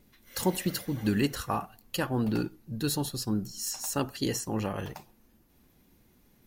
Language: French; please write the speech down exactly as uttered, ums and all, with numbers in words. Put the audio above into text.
trente-huit route de l'Étrat, quarante-deux, deux cent soixante-dix, Saint-Priest-en-Jarget